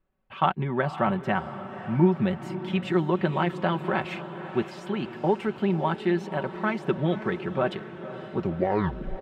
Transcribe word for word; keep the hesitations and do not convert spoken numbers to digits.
Hot new restaurant in town. Movement keeps your look and lifestyle fresh with sleek, ultra-clean watches at a price that won't break your budget. With a wide